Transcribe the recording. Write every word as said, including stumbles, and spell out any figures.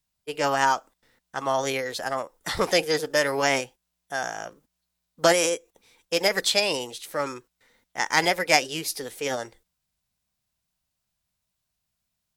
you go out. I'm all ears. I don't I don't think there's a better way. Uh, but it it never changed from, I never got used to the feeling.